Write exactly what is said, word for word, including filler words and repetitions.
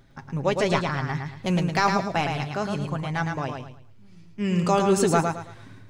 หนูก็จะอยากอ่านนะอย่างหนึ่งเก้าหกแปดเนี่ยก็เห็นคนแนะนำบ่อยอืมก็รู้สึกว่า